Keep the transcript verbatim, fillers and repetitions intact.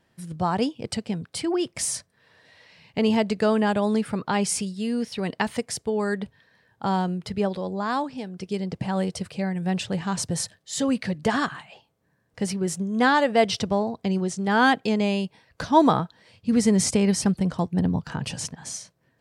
the body. It took him two weeks. And he had to go not only from I C U through an ethics board um, to be able to allow him to get into palliative care and eventually hospice so he could die. Because he was not a vegetable and he was not in a coma. He was in a state of something called minimal consciousness.